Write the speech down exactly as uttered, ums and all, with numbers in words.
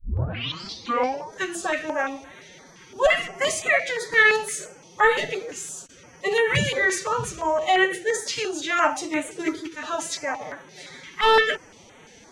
And Cycle them. What if this character's parents are hippies? And they're really irresponsible, and it's this teen's job to basically keep the house together. And